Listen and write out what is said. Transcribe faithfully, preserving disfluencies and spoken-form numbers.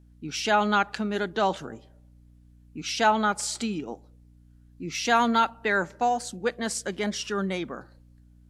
You shall not commit adultery. You shall not steal. You shall not bear false witness against your neighbor.